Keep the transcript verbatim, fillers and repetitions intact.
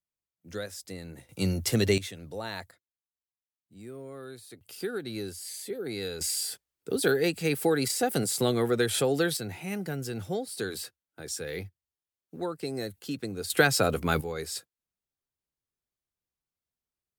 dressed in intimidation black. Your security is serious. Those are A K forty-sevens slung over their shoulders and handguns in holsters, I say, working at keeping the stress out of my voice.